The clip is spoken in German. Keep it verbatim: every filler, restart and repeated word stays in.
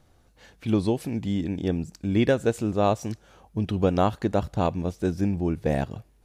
Philosophen, die in ihrem Ledersessel saßen und drüber nachgedacht haben, was der Sinn wohl wäre.